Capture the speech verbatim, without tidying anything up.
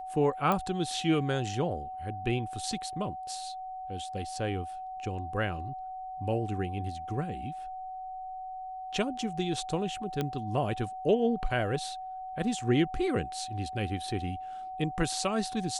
For after Monsieur Mangin had been for six months, as they say of John Brown, mouldering in his grave, judge of the astonishment and delight of all Paris at his reappearance in his native city in precisely the